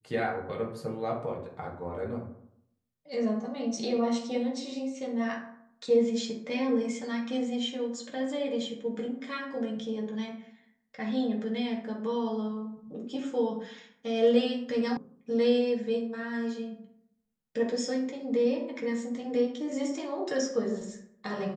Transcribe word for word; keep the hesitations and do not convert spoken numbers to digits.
Que ah, agora o celular pode, agora não. Exatamente. E eu acho que antes de ensinar que existe tela, ensinar que existe outros prazeres, tipo brincar com o brinquedo, né? Carrinho, boneca, bola, o que for. É, ler, pegar um, ler, ver imagem, para a pessoa entender, a criança entender que existem outras coisas além